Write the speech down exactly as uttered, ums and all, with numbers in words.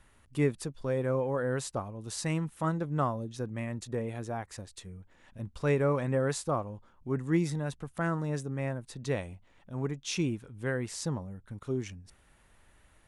Give to Plato or Aristotle the same fund of knowledge that man today has access to, and Plato and Aristotle would reason as profoundly as the man of today and would achieve very similar conclusions.